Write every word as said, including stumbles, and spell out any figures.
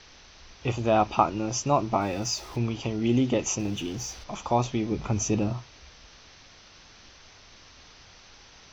If there are partners not buyers whom we can really get synergies, of course we would consider.